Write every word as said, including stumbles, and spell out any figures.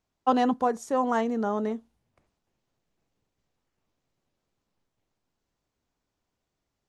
Não, né? Não pode ser online, não, né?